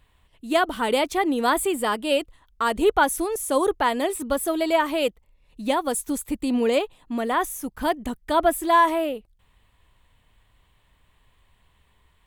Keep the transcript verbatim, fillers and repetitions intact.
या भाड्याच्या निवासी जागेत आधीपासून सौर पॅनेल्स बसवलेले आहेत या वस्तुस्थितीमुळे मला सुखद धक्का बसला आहे.